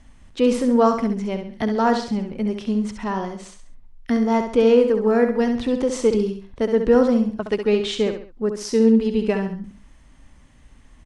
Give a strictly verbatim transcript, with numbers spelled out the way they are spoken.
Jason welcomed him and lodged him in the king's palace. And that day the word went through the city that the building of the great ship would soon be begun.